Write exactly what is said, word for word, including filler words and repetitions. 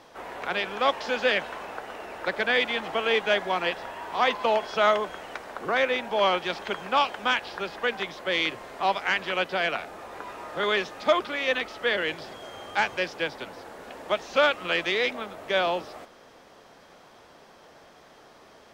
And it looks as if the Canadians believe they've won it. I thought so. Raylene Boyle just could not match the sprinting speed of Angela Taylor, who is totally inexperienced at this distance. But certainly the England girls